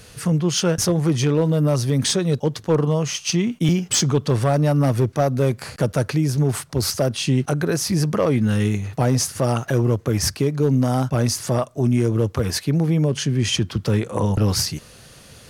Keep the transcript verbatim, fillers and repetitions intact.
Fundusze są wydzielone na zwiększenie odporności i przygotowania na wypadek kataklizmów w postaci agresji zbrojnej państwa europejskiego na państwa Unii Europejskiej. Mówimy oczywiście tutaj o Rosji.